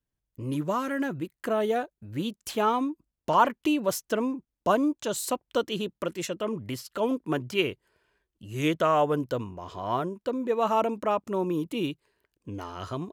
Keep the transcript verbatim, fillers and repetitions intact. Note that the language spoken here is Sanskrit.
निवारणविक्रयवीथ्यां पार्टीवस्त्रं पञ्चसप्ततिः प्रतिशतं डिस्कौण्ट् मध्ये एतावन्तं महान्तं व्यवहारं प्राप्नोमि इति नाहम्